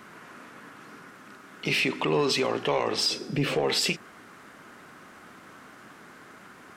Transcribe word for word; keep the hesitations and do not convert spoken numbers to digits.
If you close your doors before six